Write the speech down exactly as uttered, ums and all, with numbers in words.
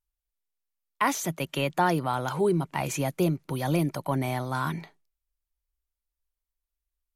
Ässä tekee taivaalla huimapäisiä temppuja lentokoneellaan.